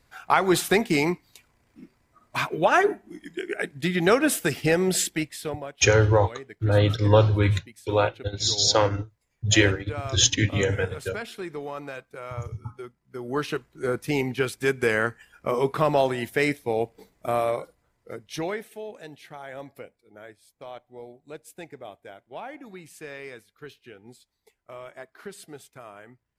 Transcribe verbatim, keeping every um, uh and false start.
I was thinking, why did you notice the hymns speak so much? Joe Rock made Ludwig Blattner's son Jerry and, uh, the studio uh, manager, especially the one that uh, the the worship uh, team just did there. Uh, "O Come All Ye Faithful," uh, uh, joyful and triumphant. And I thought, well, let's think about that. Why do we say as Christians uh, at Christmas time,